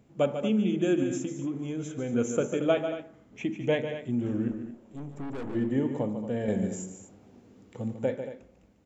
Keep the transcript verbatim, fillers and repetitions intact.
But team leader received good news when the satellite chipped back into, into the radio contents. Contact.